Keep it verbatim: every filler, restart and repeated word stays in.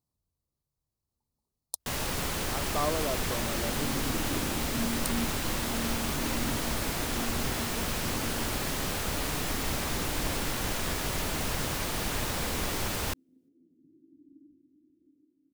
Akpawo le tɔme le fi mi.